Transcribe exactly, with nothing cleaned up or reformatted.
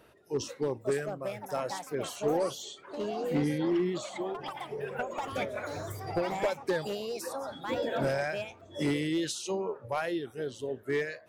os problemas das pessoas. Isso. Poupa tempo. Isso vai resolver. Isso vai resolver